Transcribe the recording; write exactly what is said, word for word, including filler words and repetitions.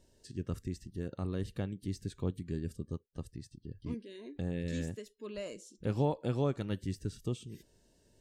και ταυτίστηκε, αλλά έχει κάνει κίστες κόκκιγκα, γι' αυτό τα ταυτίστηκε. Okay. Ε, κίστες πολλές. Εγώ, εγώ έκανα κίστες, αυτός